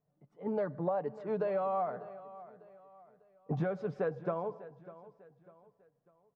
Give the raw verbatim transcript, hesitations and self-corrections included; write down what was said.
It's in their blood. It's who they are. And Joseph says, don't.